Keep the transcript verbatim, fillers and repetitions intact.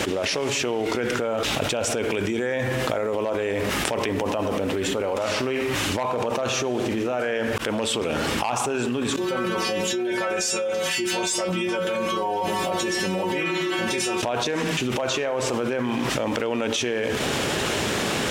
Brașov și eu cred că această clădire, care are o valoare foarte importantă pentru istoria orașului, va căpăta și o utilizare pe măsură. Astăzi nu discutăm de o funcțiune care să fi fost stabilită pentru acest imobil. Întâi să-l facem și după aceea o să vedem împreună ce